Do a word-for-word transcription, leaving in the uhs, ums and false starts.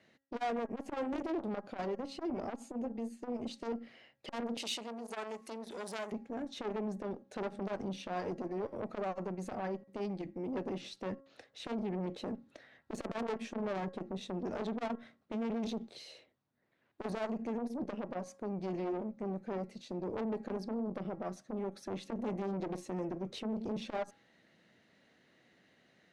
Yani mesela ne diyordu makalede şey mi? Aslında bizim işte kendi kişiliğimiz zannettiğimiz özellikler çevremizde tarafından inşa ediliyor. O kadar da bize ait değil gibi mi? Ya da işte şey gibi mi ki? Mesela ben de hep şunu merak etmişimdir. Acaba biyolojik özelliklerimiz mi daha baskın geliyor günlük hayat içinde? O mekanizma mı daha baskın, yoksa işte dediğin gibi senin de bu kimlik inşası